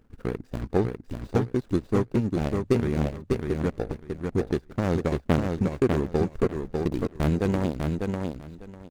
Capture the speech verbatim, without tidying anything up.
For example, surface was broken by a very unexpected ripple, which has caused our considerable, considerable, and annoying, and annoying, and annoying.